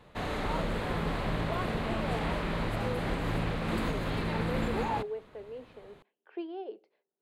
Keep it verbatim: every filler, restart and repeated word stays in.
With the nations create